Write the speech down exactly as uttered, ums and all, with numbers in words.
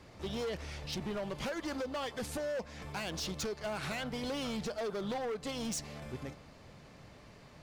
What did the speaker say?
The year. She'd been on the podium the night before, and she took a handy lead over Laura Dees with Nick